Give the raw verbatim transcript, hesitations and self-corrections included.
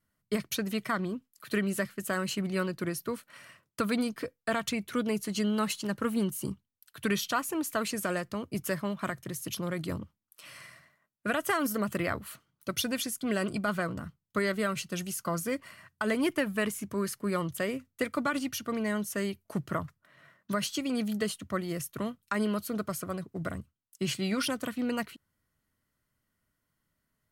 jak przed wiekami, którymi zachwycają się miliony turystów, to wynik raczej trudnej codzienności na prowincji, który z czasem stał się zaletą i cechą charakterystyczną regionu. Wracając do materiałów, to przede wszystkim len i bawełna. Pojawiają się też wiskozy, ale nie te w wersji połyskującej, tylko bardziej przypominającej kupro. Właściwie nie widać tu poliestru, ani mocno dopasowanych ubrań. Jeśli już natrafimy na